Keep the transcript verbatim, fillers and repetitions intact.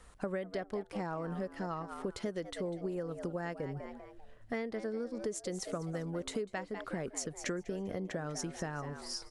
A red-dappled cow and her calf were tethered to a wheel of the wagon, and at a little distance from them were two battered crates of drooping and drowsy fowls.